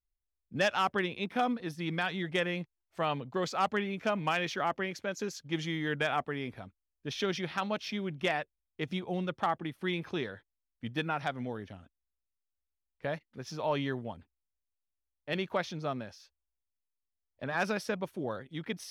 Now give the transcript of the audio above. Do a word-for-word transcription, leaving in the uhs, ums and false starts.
Net operating income is the amount you're getting from gross operating income minus your operating expenses, gives you your net operating income. This shows you how much you would get if you own the property free and clear, if you did not have a mortgage on it. Okay, this is all year one. Any questions on this? And as I said before, you could